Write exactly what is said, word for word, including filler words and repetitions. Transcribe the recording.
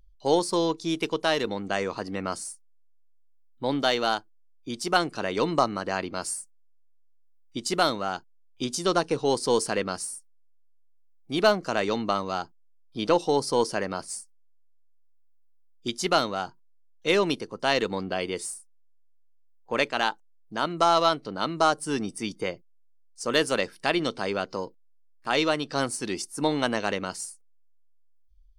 放送を聞いて答える問題を始めます。問題はいちばんからよんばんまであります。いちばんは一度だけ放送されます。にばんからよんばんはにど放送されます。いちばんは絵を見て答える問題です。これからナンバーワンとナンバーツーについて、それぞれふたりの対話と対話に関する質問が流れます。